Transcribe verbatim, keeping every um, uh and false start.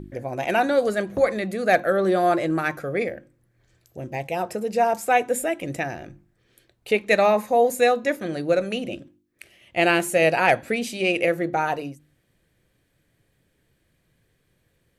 on that. And I knew it was important to do that early on in my career. Went back out to the job site the second time. Kicked it off wholesale differently with a meeting. And I said, I appreciate everybody